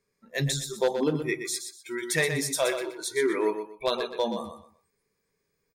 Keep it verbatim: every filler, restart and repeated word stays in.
enters the Bomb Olympics to retain his title as Hero of Planet Bomber.